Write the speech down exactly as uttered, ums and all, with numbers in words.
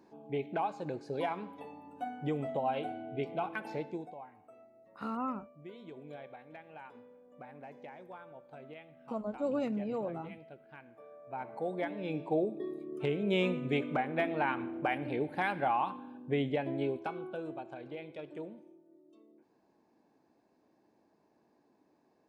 việc đó sẽ được sưởi ấm. Dùng tuệ, việc đó ắt sẽ chu toàn. À. Ví dụ nghề bạn đang làm, bạn đã trải qua một thời gian học tập, dành thời gian thực hành và cố gắng nghiên cứu. Hiển nhiên, việc bạn đang làm bạn hiểu khá rõ vì dành nhiều tâm tư và thời gian cho chúng.